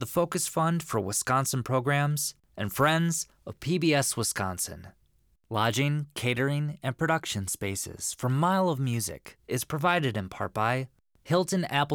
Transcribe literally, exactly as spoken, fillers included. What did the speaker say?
the Focus Fund for Wisconsin Programs, and friends of P B S Wisconsin. Lodging, catering, and production spaces for Mile of Music is provided in part by Hilton Apple